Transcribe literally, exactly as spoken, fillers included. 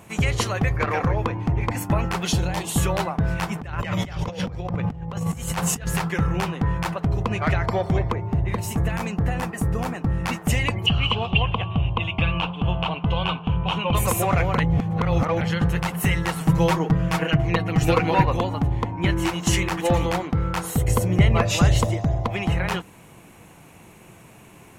Я человек здоровый, и к испанку дошираю села. И да, я хочу копы, возвисит сердце перуны, подкупный как копы. И как всегда ментально бездомен, и телек водка, нелегально плыву понтоном, пахнут саморой. Второго жертва и цель лезу в гору, рэп меня там ждет мой голод. Нет, я ничего не быть клоун, с меня не плачьте, вы ни хера не...